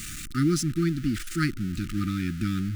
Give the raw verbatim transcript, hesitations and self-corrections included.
I wasn't going to be frightened at what I had done.